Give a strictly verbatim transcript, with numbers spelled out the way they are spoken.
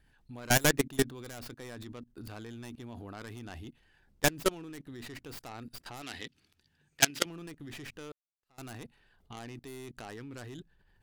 मरायला टिकलीत वगैरे असं काही अजिबात झालेलं नाही किंवा होणारही नाही. त्यांचं म्हणून एक विशिष्ट स्थान स्थान आहे त्यांचं म्हणून एक विशिष्ट स्थान आहे आणि ते कायम राहील.